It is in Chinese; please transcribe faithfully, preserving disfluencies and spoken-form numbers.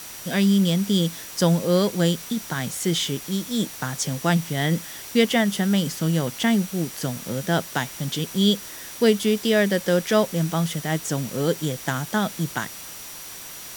二零二一年底总额为一百四十一亿八千万元，约占全美所有债务总额的百分之一。位居第二的德州联邦学贷总额也达到一百